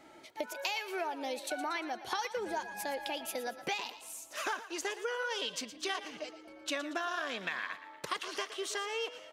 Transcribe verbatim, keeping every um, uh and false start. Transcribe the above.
But everyone knows Jemima Puddle Duck cakes are the best. Ha, is that right? J Jemima? Puddle Duck, you say?